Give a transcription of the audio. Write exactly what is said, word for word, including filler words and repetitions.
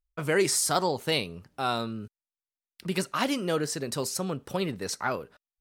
a very subtle thing, um, because I didn't notice it until someone pointed this out.